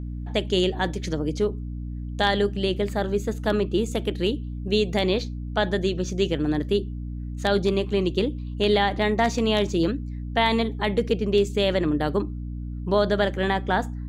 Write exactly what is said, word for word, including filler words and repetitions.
തെക്കയിൽ അധ്യക്ഷത വഹിച്ചു. Taluk legal services committee secretary V Dhanesh പദ്ധതി വിശദീകരണം നടത്തി. സൗജന്യ ക്ലിനിക്കിൽ എല്ലാ രണ്ടാം ശനിയാഴ്ചയും പാനൽ അഡ്വക്കേറ്റിന്റെ സേവനമുണ്ടാകും. ബോധവൽക്കരണ ക്ലാസ്